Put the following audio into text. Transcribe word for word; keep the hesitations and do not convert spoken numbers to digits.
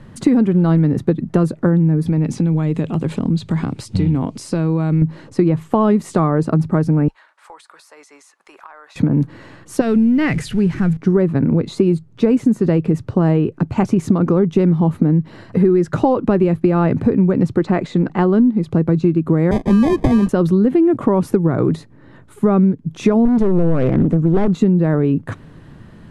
It's two hundred nine minutes, but it does earn those minutes in a way that other films perhaps do mm. not. So, um, so yeah, five stars, unsurprisingly, for Scorsese's The Irishman. So next we have Driven, which sees Jason Sudeikis play a petty smuggler, Jim Hoffman, who is caught by the F B I and put in witness protection. Ellen, who's played by Judy Greer, and they find themselves living across the road from John DeLorean, the legendary